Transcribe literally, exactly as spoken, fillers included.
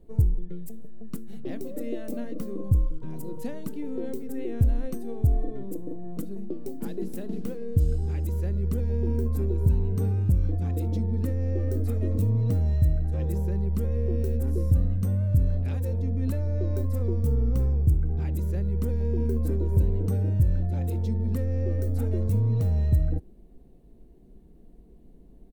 Every day and night, oh, I go thank you every day and night, oh. I dey celebrate, I dey celebrate, oh. I dey jubilate, oh. I dey celebrate, I dey jubilate, oh. I dey celebrate, oh. I dey jubilate, oh.